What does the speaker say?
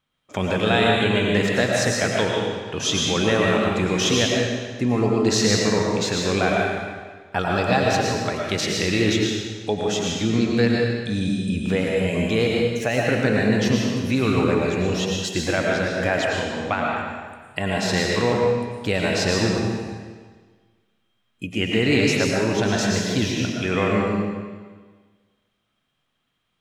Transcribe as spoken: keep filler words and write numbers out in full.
Φοντερ Λάιεν, το ενενήντα επτά τοις εκατό των συμβολέων από τη Ρωσία τιμολογούνται σε ευρώ ή σε δολάρια. Αλλά μεγάλες ευρωπαϊκές εταιρείες όπως η Uniper ή η βι εν τζι θα έπρεπε να ανοίξουν δύο λογαριασμούς στην τράπεζα Gazprombank, ένα σε ευρώ και ένα σε ρούμπλ. Οι εταιρείες θα μπορούσαν να συνεχίζουν να πληρώνουν